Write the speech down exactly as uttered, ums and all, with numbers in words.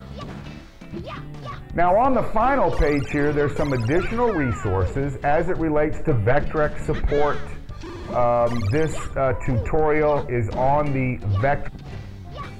Now on the final page here, there's some additional resources as it relates to Vectrex support. Um, this uh, tutorial is on the Vectrex